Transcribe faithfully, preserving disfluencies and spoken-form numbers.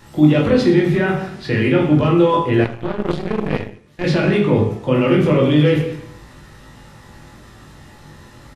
cuya presidencia seguirá ocupando el actual presidente, César Rico, con Lorenzo Rodríguez